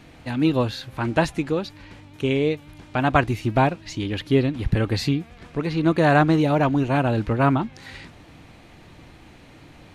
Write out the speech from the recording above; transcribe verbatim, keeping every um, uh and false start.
amigos fantásticos que van a participar, si ellos quieren, y espero que sí, porque si no quedará media hora muy rara del programa.